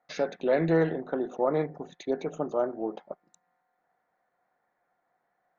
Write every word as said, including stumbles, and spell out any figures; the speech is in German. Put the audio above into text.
Die Stadt Glendale in Kalifornien profitierte von seinen Wohltaten.